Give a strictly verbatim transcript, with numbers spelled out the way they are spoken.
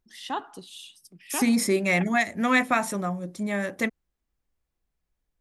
chatas, são chatas. Sim, sim, é. Não é, não é fácil, não. Eu tinha,